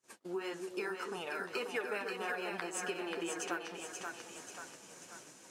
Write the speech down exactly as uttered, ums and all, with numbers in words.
with ear cleaner if your veterinarian has given you the instructions.